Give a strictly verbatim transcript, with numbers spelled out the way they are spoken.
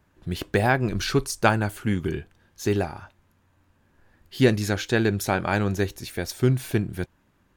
mich bergen im Schutz deiner Flügel. Selah. Hier an dieser Stelle im Psalm einundsechzig, Vers fünf finden wir